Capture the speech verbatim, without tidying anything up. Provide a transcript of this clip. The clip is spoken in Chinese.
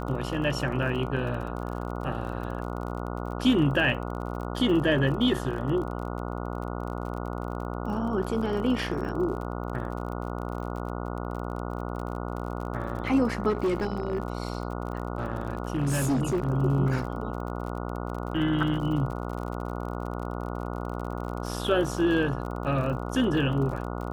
我现在想到一个呃近代近代的历史人物。哦，近代的历史人物。嗯。呃、还有什么别的？呃，近代的历史人物。嗯，算是呃政治人物吧。